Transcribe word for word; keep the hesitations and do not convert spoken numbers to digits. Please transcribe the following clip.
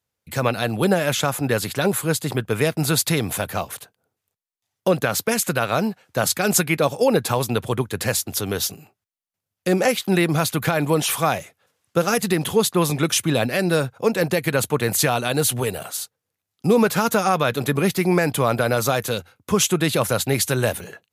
Wie kann man einen Winner erschaffen, der sich langfristig mit bewährten Systemen verkauft? Und das Beste daran, das Ganze geht auch ohne tausende Produkte testen zu müssen. Im echten Leben hast du keinen Wunsch frei. Bereite dem trostlosen Glücksspiel ein Ende und entdecke das Potenzial eines Winners. Nur mit harter Arbeit und dem richtigen Mentor an deiner Seite pushst du dich auf das nächste Level.